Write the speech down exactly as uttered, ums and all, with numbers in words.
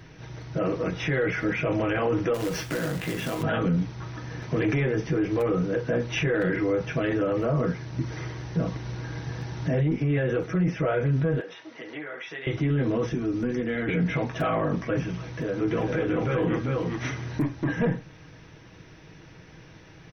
uh, uh, chairs for someone. I always build a spare in case I'm having. When he gave this to his mother, that, that chair is worth twenty thousand dollars. You know. And he, he has a pretty thriving business in New York City, dealing mostly with millionaires in Trump Tower and places like that who don't yeah, pay their bills.